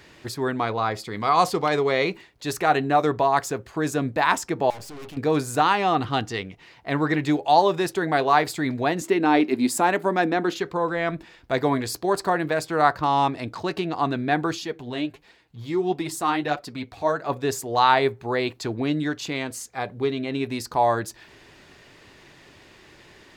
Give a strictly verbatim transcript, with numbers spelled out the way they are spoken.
who are in my live stream. I also, by the way, just got another box of Prizm basketball so we can go Zion hunting. And we're going to do all of this during my live stream Wednesday night. If you sign up for my membership program by going to sports card investor dot com and clicking on the membership link, you will be signed up to be part of this live break to win your chance at winning any of these cards.